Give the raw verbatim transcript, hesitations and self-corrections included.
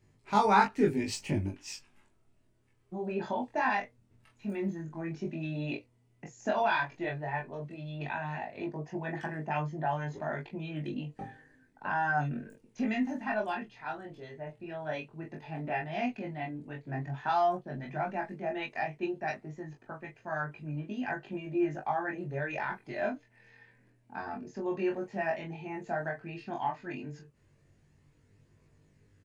How active is Timmins? Well, we hope that Timmins is going to be so active that we'll be uh, able to win one hundred thousand dollars for our community. Um, Timmins has had a lot of challenges. I feel like with the pandemic and then with mental health and the drug epidemic, I think that this is perfect for our community. Our community is already very active. Um, so we'll be able to enhance our recreational offerings.